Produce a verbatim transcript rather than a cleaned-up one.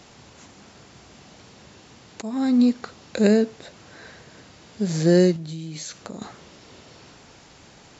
паник эт зэ диско